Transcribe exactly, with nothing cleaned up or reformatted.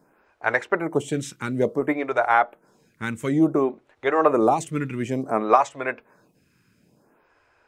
unexpected questions, and we are putting into the app, and for you to get on to the last minute revision and last minute